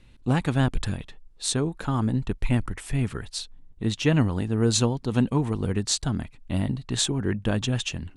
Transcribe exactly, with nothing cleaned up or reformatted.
Lack of appetite, so common to pampered favorites, is generally the result of an overloaded stomach and disordered digestion.